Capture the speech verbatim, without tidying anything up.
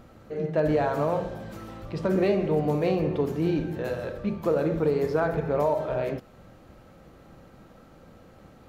italiano che sta vivendo un momento di eh, piccola ripresa che però eh,